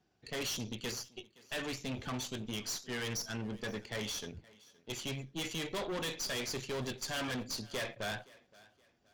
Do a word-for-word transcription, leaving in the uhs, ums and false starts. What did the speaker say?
because everything comes with the experience and with dedication. If you if you've got what it takes, if you're determined to get there,